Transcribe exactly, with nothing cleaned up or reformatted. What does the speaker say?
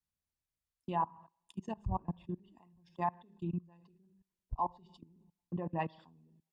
Ja, dies erfordert natürlich eine verstärkte gegenseitige Beaufsichtigung und der Gleichrangigkeit.